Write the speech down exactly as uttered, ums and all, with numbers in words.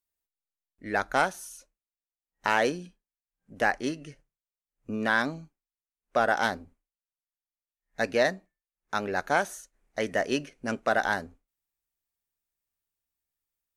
lakas ay daig ng paraan. Again, ang lakas ay daig ng paraan.